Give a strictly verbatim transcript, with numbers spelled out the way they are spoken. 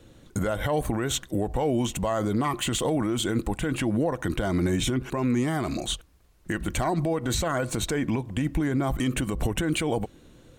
that health risks were posed by the noxious odors and potential water contamination from the animals. If the town board decides the state looked deeply enough into the potential of